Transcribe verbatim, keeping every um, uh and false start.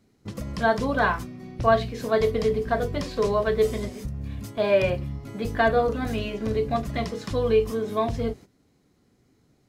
para durar. Eu acho que isso vai depender de cada pessoa, vai depender de, é, de cada organismo, de quanto tempo os folículos vão se